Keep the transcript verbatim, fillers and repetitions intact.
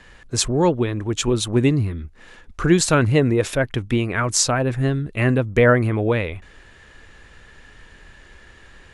This whirlwind, which was within him, produced on him the effect of being outside of him and of bearing him away.